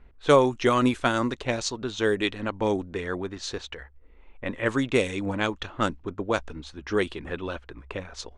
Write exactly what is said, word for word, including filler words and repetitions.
So Johnny found the castle deserted and abode there with his sister, and every day went out to hunt with the weapons the Draken had left in the castle.